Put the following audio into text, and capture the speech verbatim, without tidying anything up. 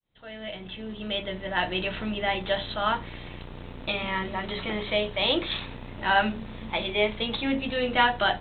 toilet, and two, he made the, that video for me that I just saw, and I'm just going to say thanks. Um, I didn't think he would be doing that, but